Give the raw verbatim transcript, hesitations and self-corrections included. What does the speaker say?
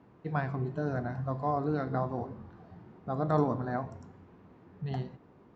ที่ My Computer นะเราก็เลือกดาวน์โหลดเราก็ดาวน์โหลดมาแล้วนี่